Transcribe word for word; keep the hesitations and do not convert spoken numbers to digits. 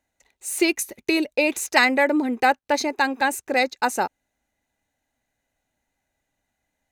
Sixth till eighth standard म्हणटात तशें तांकां स्क्रॅच आसा.